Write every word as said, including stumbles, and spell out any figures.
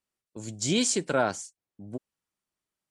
в десять раз больше.